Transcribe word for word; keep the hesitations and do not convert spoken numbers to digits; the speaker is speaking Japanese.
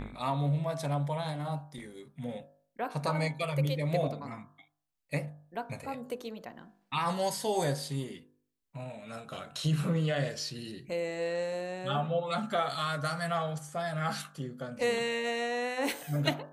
ああ、もうほんまチャランポランやなっていう、もう、楽観傍目から的ってこと見ても、かな。なんか、え楽観なんで、的みたいな。ああ、もうそうやし、うん、なんか気分嫌やへし、ああ、え。もうなんか、ああ、ダメなおっさんやなっていう感じ。へえ。なんか、